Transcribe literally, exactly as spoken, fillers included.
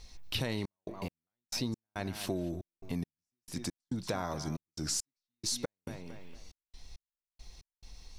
came out in nineteen ninety-four and existed to two thousand. It was a span